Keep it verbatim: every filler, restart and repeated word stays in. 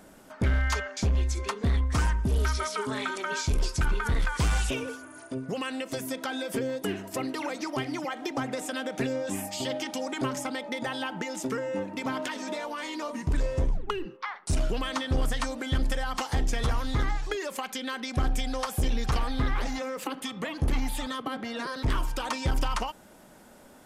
Shake it to the max. Please just rewind, let me shake it to the max. Woman, you physically fit. From the way you want, you want the baddest in the place. Shake it to the max and make the dollar bill spray. The back of you there, why you know be play? Woman, you know say you belong to the upper echelon. Be a fatty, not the body, no silicon. I hear fatty bring peace in a Babylon. After the after pop.